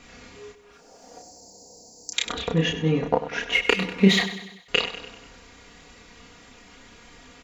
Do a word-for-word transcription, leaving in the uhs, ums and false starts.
Смешные кошечки и собаки.